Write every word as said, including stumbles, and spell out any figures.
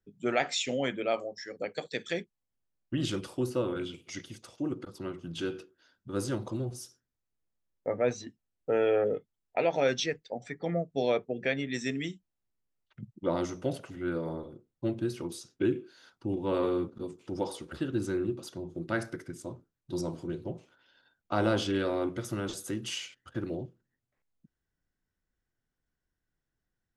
de l'action et de l'aventure. D'accord? T'es prêt? Oui, j'aime trop ça, ouais. Je, je kiffe trop le personnage du Jet. Vas-y, on commence. Bah, vas-y. Euh, alors, euh, Jet, on fait comment pour, euh, pour gagner les ennemis? Ben, je pense que je vais euh, camper sur le site B pour euh, pouvoir surprendre les ennemis parce qu'on ne va pas expecter ça dans un premier temps. Ah là, j'ai euh, le personnage Sage près de moi.